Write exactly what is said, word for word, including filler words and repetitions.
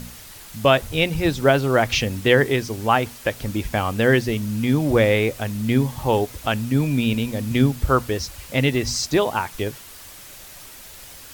But in his resurrection, there is life that can be found. There is a new way, a new hope, a new meaning, a new purpose, and it is still active.